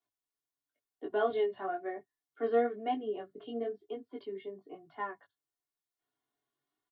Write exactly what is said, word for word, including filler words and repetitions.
The Belgians, however, preserved many of the kingdom's institutions intact.